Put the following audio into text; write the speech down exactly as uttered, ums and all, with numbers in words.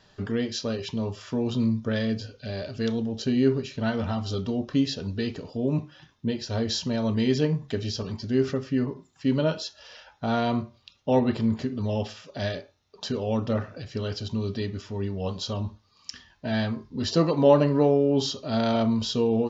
A great selection of frozen bread uh, available to you, which you can either have as a dough piece and bake at home. Makes the house smell amazing, gives you something to do for a few few minutes, um, or we can cook them off uh, to order if you let us know the day before you want some. Um, we've still got morning rolls, um, so